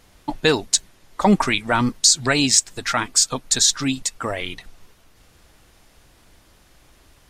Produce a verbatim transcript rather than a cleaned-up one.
Not built, concrete ramps raised the tracks up to street grade.